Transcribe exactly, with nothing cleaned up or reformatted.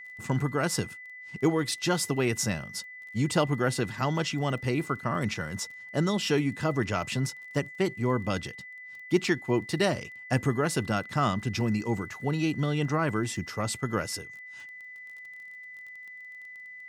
from Progressive. It works just the way it sounds. You tell Progressive how much you want to pay for car insurance, and they'll show you coverage options that fit your budget. Get your quote today at Progressive dot com to join the over twenty-eight million drivers who trust Progressive.